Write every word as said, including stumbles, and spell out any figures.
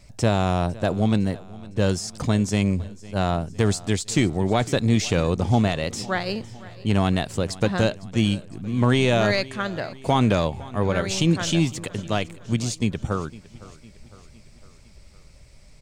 Uh, that woman that does cleansing. Uh, there's there's two. We watched that new show, The Home Edit. Right. You know, on Netflix. But uh-huh. the the Maria Maria Kondo Kondo or whatever. Maria she Kondo. she needs to, like we just need to purge.